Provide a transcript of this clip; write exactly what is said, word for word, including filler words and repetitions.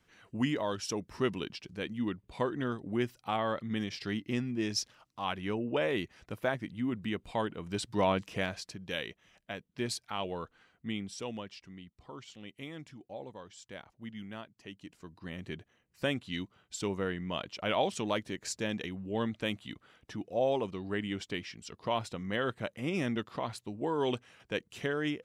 We are so privileged that you would partner with our ministry in this audio way. The fact that you would be a part of this broadcast today at this hour means so much to me personally and to all of our staff. We do not take it for granted. Thank you so very much. I'd also like to extend a warm thank you to all of the radio stations across America and across the world that carry